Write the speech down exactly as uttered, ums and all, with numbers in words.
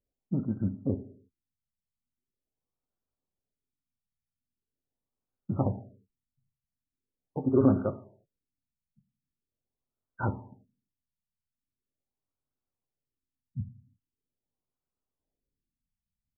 うんうんうん。はい。お、どうなんですか？はい。